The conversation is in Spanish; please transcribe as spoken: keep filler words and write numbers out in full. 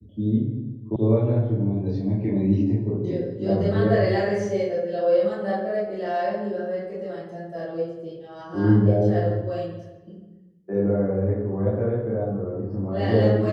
aquí con todas las recomendaciones que me diste, porque Yo, yo la te voy a, mandaré la receta, te la voy a mandar para que la hagas y vas a ver que te va a encantar, ¿oíste? Y me vas a uy, echar dale, un cuento. te lo agradezco, voy a estar esperándola, ¿viste? Me vas a La, la enviar